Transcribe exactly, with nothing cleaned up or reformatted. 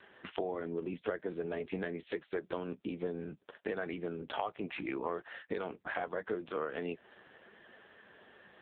for and released records in nineteen ninety-six that don't even, they're not even talking to you, or they don't have records or any